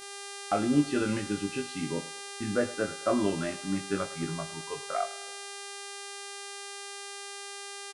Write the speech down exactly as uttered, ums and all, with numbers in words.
All'inizio del mese successivo Sylvester Stallone mette la firma sul contratto.